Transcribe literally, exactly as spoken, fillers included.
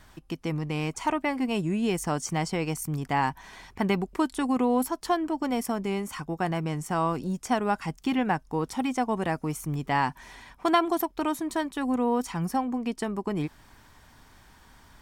있기 때문에 차로 변경에 유의해서 지나셔야겠습니다. 반대 목포 쪽으로 서천 부근에서는 사고가 나면서 이 차로와 갓길을 막고 처리 작업을 하고 있습니다. 호남고속도로 순천 쪽으로 장성분기점 부근 일